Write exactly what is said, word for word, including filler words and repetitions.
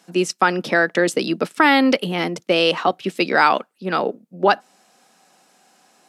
these fun characters that you befriend, and they help you figure out, you know, what